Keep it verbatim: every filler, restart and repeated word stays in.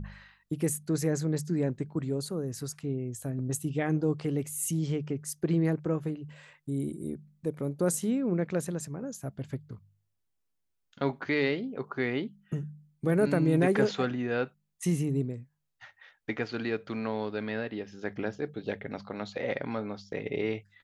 y que tú seas un estudiante curioso de esos que están investigando, que le exige, que exprime al profe y, y de pronto así una clase a la semana está perfecto. Ok, ok. Bueno, Mm, también De hay... o- casualidad, Sí, sí, dime. de casualidad tú no de me darías esa clase, pues ya que nos conocemos, no sé.